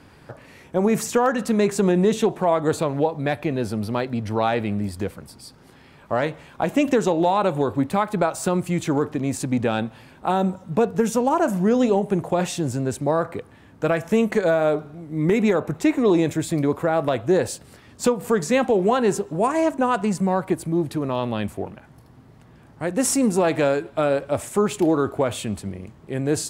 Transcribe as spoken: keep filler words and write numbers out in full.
And we've started to make some initial progress on what mechanisms might be driving these differences. All right? I think there's a lot of work. We've talked about some future work that needs to be done. Um, but there's a lot of really open questions in this market that I think uh, maybe are particularly interesting to a crowd like this. So for example, one is, why have not these markets moved to an online format? Right? This seems like a, a, a first order question to me in this